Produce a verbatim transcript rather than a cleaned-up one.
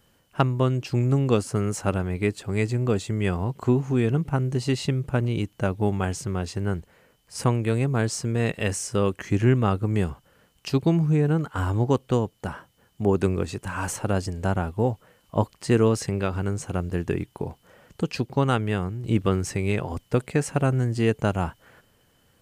한번 죽는 것은 사람에게 정해진 것이며 그 후에는 반드시 심판이 있다고 말씀하시는 성경의 말씀에 애써 귀를 막으며 죽음 후에는 아무것도 없다, 모든 것이 다 사라진다라고 억지로 생각하는 사람들도 있고, 또 죽고 나면 이번 생에 어떻게 살았는지에 따라